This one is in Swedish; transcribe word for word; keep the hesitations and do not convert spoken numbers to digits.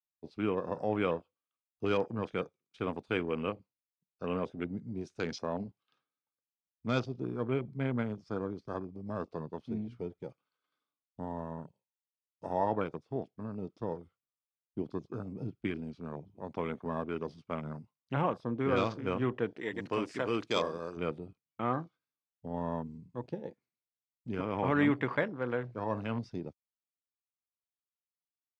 Och så gör, avgör hur jag, om jag ska känna förtroende eller om jag ska bli misstänksam. Nej, så jag blev mer och mer intresserad av just det här bemötandet av psykiskt mm. sjuka. Uh, jag har arbetat hårt med det nu ett tag. Gjort ett, en utbildning som jag antagligen kommer att erbjuda så spännande. Jaha, som du ja, har ja. gjort ett eget Bruk, koncept? Brukarledd. Ja. Um, Okej. Okay. Ja, har, har du en, gjort det själv eller? Jag har en hemsida.